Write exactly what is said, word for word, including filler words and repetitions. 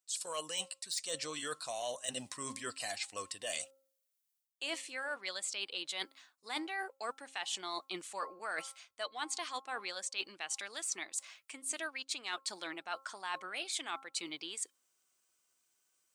for a link to schedule your call and improve your cash flow today. If you're a real estate agent, lender, or professional in Fort Worth that wants to help our real estate investor listeners, consider reaching out to learn about collaboration opportunities